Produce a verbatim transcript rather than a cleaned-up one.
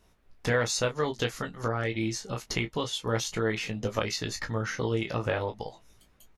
There are several different varieties of tapeless restoration devices commercially available.